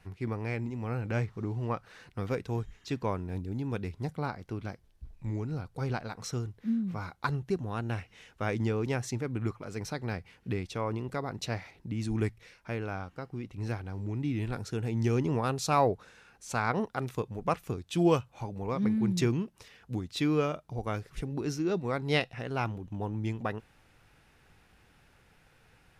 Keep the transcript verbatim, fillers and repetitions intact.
khi mà nghe những món ăn ở đây, có đúng không ạ? Nói vậy thôi, chứ còn nếu như mà để nhắc lại tôi lại muốn là quay lại Lạng Sơn ừ. và ăn tiếp món ăn này. Và hãy nhớ nha, xin phép được lược lại danh sách này để cho những các bạn trẻ đi du lịch hay là các quý vị thính giả nào muốn đi đến Lạng Sơn hãy nhớ những món ăn sau. Sáng ăn phở, một bát phở chua hoặc một bát ừ. bánh cuốn trứng. Buổi trưa hoặc là trong bữa giữa muốn ăn nhẹ hãy làm một món miếng bánh